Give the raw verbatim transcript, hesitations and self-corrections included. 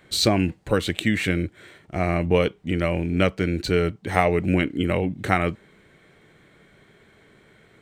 some persecution, uh, but, you know, nothing to how it went, you know, kind of